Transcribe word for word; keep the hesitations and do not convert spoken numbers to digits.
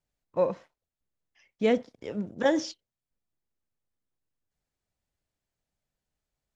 Of. Ya ben